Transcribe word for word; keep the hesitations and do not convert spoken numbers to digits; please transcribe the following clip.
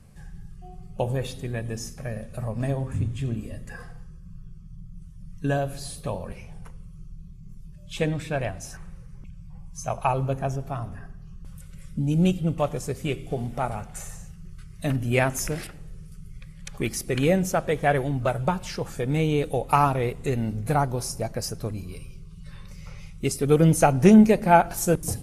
poveștile despre Romeo și Giulietta. Love story. Cenușăreață sau albă ca zăpada. Nimic nu poate să fie comparat în viață cu experiența pe care un bărbat și o femeie o are în dragostea căsătoriei. Este o dorință adâncă ca să-ți